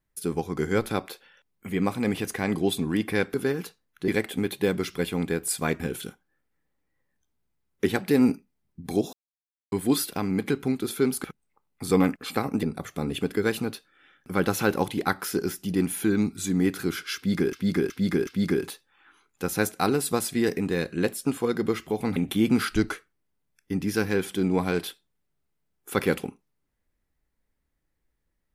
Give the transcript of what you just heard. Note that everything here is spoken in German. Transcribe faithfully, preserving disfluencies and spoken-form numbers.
letzte Woche gehört habt. Wir machen nämlich jetzt keinen großen Recap der Welt, direkt mit der Besprechung der zweiten Hälfte. Ich habe den Bruch bewusst am Mittelpunkt des Films gehört, sondern starten den Abspann nicht mitgerechnet, weil das halt auch die Achse ist, die den Film symmetrisch spiegelt, spiegelt, spiegelt, spiegelt. Das heißt, alles, was wir in der letzten Folge besprochen, ein Gegenstück in dieser Hälfte, nur halt verkehrt rum.